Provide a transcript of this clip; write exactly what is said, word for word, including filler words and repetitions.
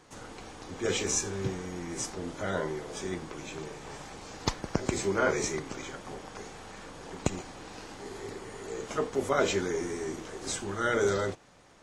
Mi piace essere spontaneo, semplice, anche suonare semplice a volte, perché è troppo facile suonare davanti